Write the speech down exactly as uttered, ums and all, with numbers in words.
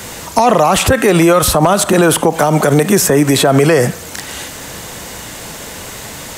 और राष्ट्र के लिए और समाज के लिए उसको काम करने की सही दिशा मिले।